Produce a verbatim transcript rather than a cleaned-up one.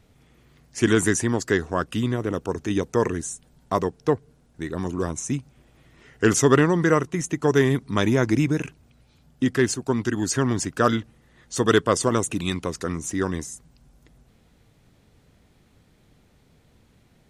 Si les decimos que Joaquina de la Portilla Torres adoptó, digámoslo así, el sobrenombre artístico de María Grieber y que su contribución musical sobrepasó a las quinientas canciones.